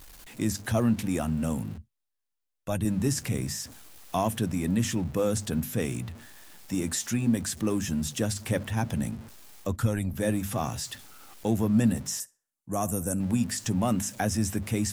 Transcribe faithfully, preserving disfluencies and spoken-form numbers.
is currently unknown. But in this case, after the initial burst and fade, the extreme explosions just kept happening, occurring very fast, over minutes, rather than weeks to months as is the case